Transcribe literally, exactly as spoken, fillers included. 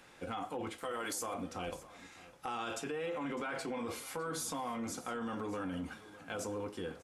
Huh? Oh, which you probably already saw it in the title. Uh, today, I want to go back to one of the first songs I remember learning as a little kid.